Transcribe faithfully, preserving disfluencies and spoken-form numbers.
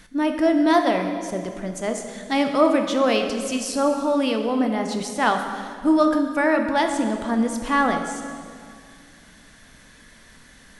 "My good mother," said the princess, "I am overjoyed to see so holy a woman as yourself, who will confer a blessing upon this palace."